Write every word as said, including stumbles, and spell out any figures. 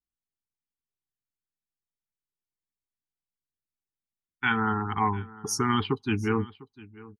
آآ آه، بس أنا ما شُفتش بيوند.